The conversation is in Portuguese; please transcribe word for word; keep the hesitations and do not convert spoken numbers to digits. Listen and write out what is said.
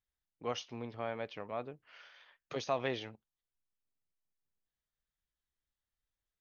Gosto muito de How I Met Your Mother. Depois talvez